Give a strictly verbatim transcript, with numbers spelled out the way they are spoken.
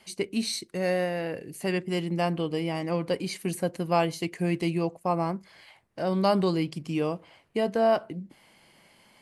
İşte iş e, sebeplerinden dolayı, yani orada iş fırsatı var, işte köyde yok falan. E, Ondan dolayı gidiyor. Ya da